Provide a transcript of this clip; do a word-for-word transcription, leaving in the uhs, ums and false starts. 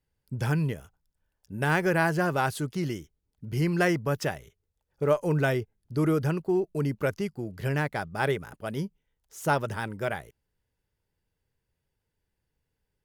धन्य, नागराजा वासुकीले भीमलाई बँचाए र उनलाई दुर्योधनको उनीप्रतिको घृणाका बारेमा पनि सावधान गराए।